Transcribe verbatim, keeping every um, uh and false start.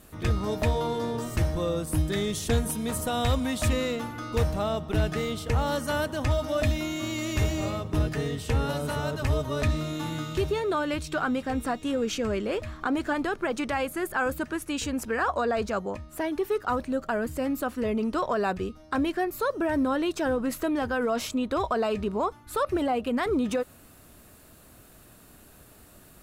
superstitions মিশামিশে কোথা প্রদেশ আজাদ হো বলি प्रदेश आजाद हो बोली कितिया नॉलेज तो आमी खान साथी होइसे होइले आमी खान तो प्रेजुडाइसेस और सुपरस्टिशंस बरा ओलाई जाबो साइंटिफिक आउटलुक और सेंस ऑफ लर्निंग तो ओलाबी आमी खान सब बरा नॉलेज और विस्डम लगा रोशनी तो ओलाई दिबो सब मिलाई के ना निजो